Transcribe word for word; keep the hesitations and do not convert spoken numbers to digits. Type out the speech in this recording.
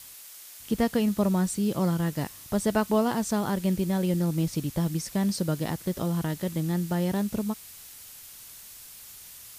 Kita ke informasi olahraga. Pesepak bola asal Argentina Lionel Messi ditahbiskan sebagai atlet olahraga dengan bayaran per